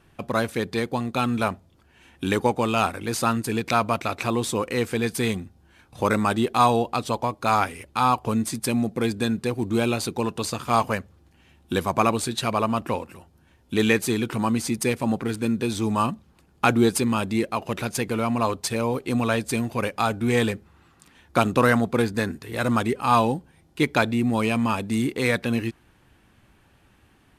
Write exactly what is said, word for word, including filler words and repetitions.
a private kwa Nkandla lekoko la re le santse le tla batla tlhaloso e feletseng gore madi ao a tswa kwa kae a kgontshitse mo presidente go duela sekoloto sa gagwe. Lefapha la Bosetšhaba la Matlotlo le letse le tlhomamisitse fa mo presidente Zuma a duetse madi a kgotlatshekelo ya molaotheo e molaetseng gore a duele. Kantoro ya mo presidente ya re madi ao ke kadimo ya madi e ya tenegi